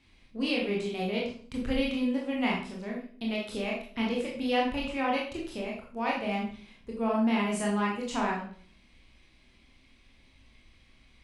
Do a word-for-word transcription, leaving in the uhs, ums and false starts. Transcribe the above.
We originated to put it in the vernacular, in a kick, and if it be unpatriotic to kick, why then, the grown man is unlike the child.